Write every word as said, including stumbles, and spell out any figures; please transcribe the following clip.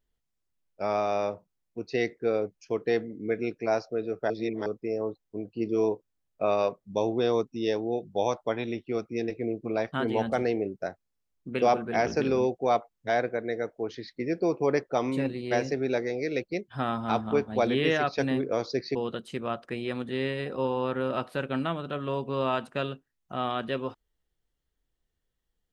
आ, कुछ एक अ, छोटे मिडिल क्लास में जो फैमिली होती हैं उस, उनकी जो आ, बहुएं होती है वो बहुत पढ़ी लिखी होती है लेकिन उनको लाइफ हाँ में जी, हाँ मौका जी। नहीं मिलता है। तो बिल्कुल आप बिल्कुल ऐसे बिल्कुल। लोगों को आप हायर करने का कोशिश कीजिए, तो थोड़े कम चलिए। पैसे भी लगेंगे लेकिन हाँ हाँ आपको हाँ एक हाँ, क्वालिटी ये शिक्षक आपने भी और शिक्षक। बहुत अच्छी बात कही है मुझे। और अक्सर करना मतलब लोग आजकल अ, जब